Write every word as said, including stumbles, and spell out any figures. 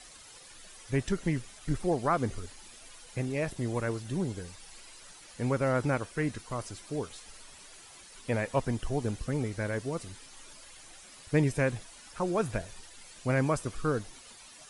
They took me before Robin Hood, and he asked me what I was doing there, and whether I was not afraid to cross his forest. And I up and told him plainly that I wasn't. Then he said, how was that, when I must have heard